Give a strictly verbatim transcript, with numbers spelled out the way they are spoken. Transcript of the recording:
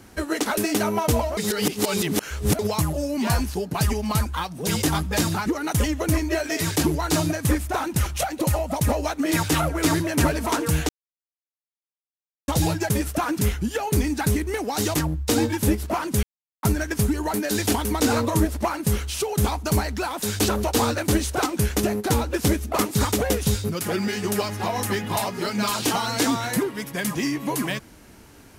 Lyrically, I'm a boy, you on him. You are human, superhuman, have we have them. You are not even in their league. You are non-existent, trying to overpower me. I will remain relevant. I hold your distant. Yo, ninja kid, me why you need the six pants. And then the square and elephant, man, I go response. Shoot off the my glass, shut up all them fish tank. Take all the Swiss banks, capiche. No tell me you are star because you're not shine. Lyrics them devil, man.